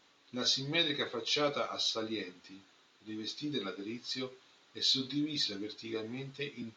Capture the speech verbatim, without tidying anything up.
La simmetrica facciata a salienti, rivestita in laterizio, è suddivisa verticalmente in